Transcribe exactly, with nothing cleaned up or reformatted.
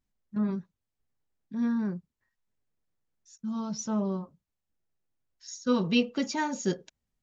うん、うん。そうそう。そう、ビッグチャンス。